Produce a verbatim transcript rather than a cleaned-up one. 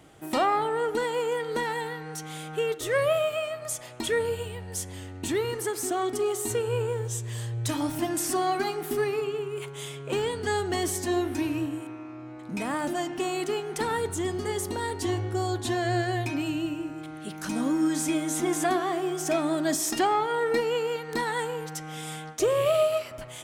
Faraway land, he dreams, dreams, dreams of salty seas, dolphins soaring free in the mystery, navigating tides in this magical journey. He closes his eyes on a starry